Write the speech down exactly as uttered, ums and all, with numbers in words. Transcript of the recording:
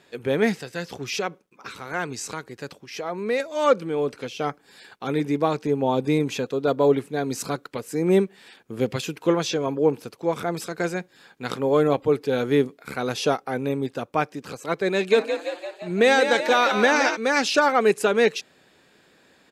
באמת, הייתה תחושה, אחרי המשחק הייתה תחושה מאוד מאוד קשה. אני דיברתי עם אוהדים שאתה יודע, באו לפני המשחק פסימיים, ופשוט כל מה שהם אמרו, הם צדקו אחרי המשחק הזה. אנחנו ראינו הפועל תל אביב חלשה, אנמית, אפתית, חסרת האנרגיות, מהדקה, מהשער המצמק.